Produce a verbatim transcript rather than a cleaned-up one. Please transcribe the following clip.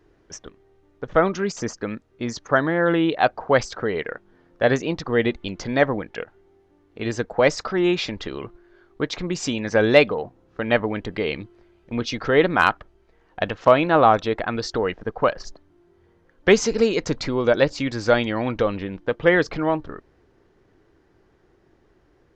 system. The Foundry system is primarily a quest creator that is integrated into Neverwinter. It is a quest creation tool which can be seen as a Lego for Neverwinter game, in which you create a map and define a logic and the story for the quest. Basically, it's a tool that lets you design your own dungeons that players can run through.